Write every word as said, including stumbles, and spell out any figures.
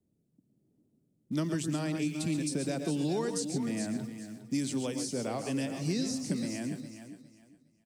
Numbers nine eighteen, it said, at the Lord's command, the Israelites set out, and at his command,